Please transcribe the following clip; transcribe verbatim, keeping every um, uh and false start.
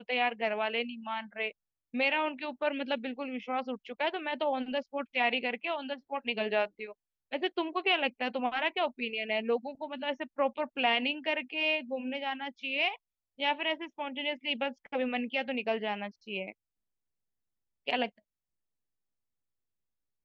बोलते यार घर वाले नहीं मान रहे, मेरा उनके ऊपर मतलब बिल्कुल विश्वास उठ चुका है, तो मैं तो ऑन द स्पॉट तैयारी करके ऑन द स्पॉट निकल जाती हूँ। वैसे तुमको क्या लगता है, तुम्हारा क्या ओपिनियन है, लोगों को मतलब ऐसे प्रॉपर प्लानिंग करके घूमने जाना चाहिए या फिर ऐसे स्पॉन्टेनियसली बस कभी मन किया तो निकल जाना चाहिए? क्या लगता